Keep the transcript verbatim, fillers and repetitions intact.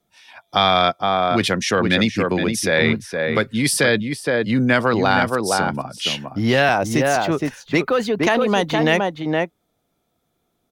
Uh, uh, which I'm sure which many I'm sure people many would say, would say. But you said you said you never you laughed, never laughed so much. So much. Yes, yes, it's true. It's true. Because you because can imagine, you can imagine